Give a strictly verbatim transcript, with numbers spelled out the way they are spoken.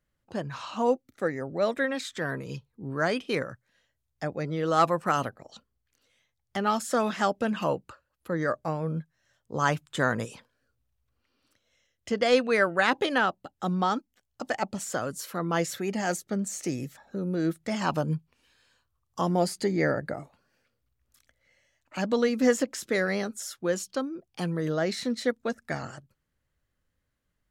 and hope for your wilderness journey right here at When You Love a Prodigal, and also help and hope for your own life journey. Today we are wrapping up a month of episodes from my sweet husband Steve, who moved to heaven almost a year ago. I believe his experience, wisdom, and relationship with God